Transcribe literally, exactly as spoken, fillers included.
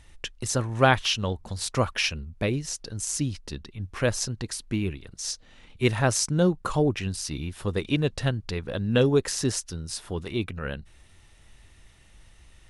is a rational construction based and seated in present experience. It has no cogency for the inattentive and no existence for the ignorant.